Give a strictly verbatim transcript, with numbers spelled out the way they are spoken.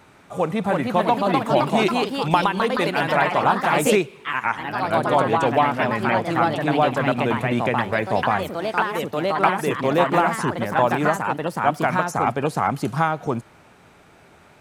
คนที่ผลิตเขาต้องผลิตของที่มันไม่เป็นอันตรายต่อร่างกายสิแล้วก็เดี๋ยวจะว่ากันในแนวทางที่ว่าจะดำเนินคดีกันอย่างไรต่อไปอัปเดตตัวเลขอัปเดตตัวเลขล่าสุดเนี่ยตอนนี้รักษาเป็นรถสามสิบห้าคน